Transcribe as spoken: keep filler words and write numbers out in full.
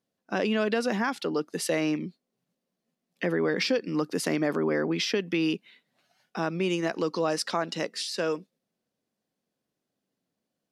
Uh, you know, it doesn't have to look the same everywhere. It shouldn't look the same everywhere. We should be uh, meeting that localized context. So